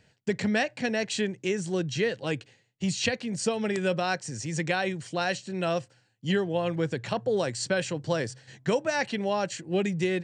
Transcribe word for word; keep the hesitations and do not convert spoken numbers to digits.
the Kmet connection is legit. Like he's checking so many of the boxes. He's a guy who flashed enough year one with a couple like special plays. Go back and watch what he did